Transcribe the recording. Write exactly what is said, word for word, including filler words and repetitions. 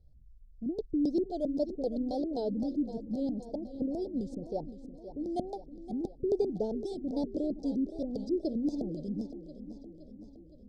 मैं टीवी मरम्मत करने वाले आदमी की दिखने आस्ता खलोई नहीं सकिया। मैं मिट्टी दे दागे बिना परोती दी त्यागी कमीज लाई दी।